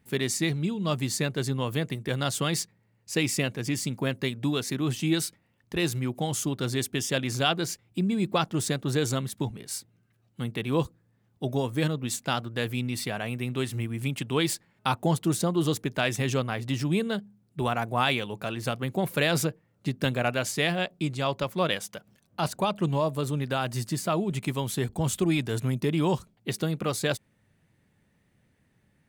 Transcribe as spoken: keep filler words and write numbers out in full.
oferecer mil novecentas e noventa internações, seiscentas e cinquenta e duas cirurgias, três mil consultas especializadas e mil e quatrocentos exames por mês. No interior, o governo do estado deve iniciar ainda em dois mil e vinte e dois a construção dos hospitais regionais de Juína, do Araguaia, localizado em Confresa, de Tangará da Serra e de Alta Floresta. As quatro novas unidades de saúde que vão ser construídas no interior estão em processo